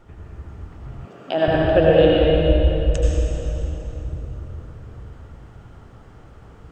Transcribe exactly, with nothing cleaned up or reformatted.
And I'm going to put it in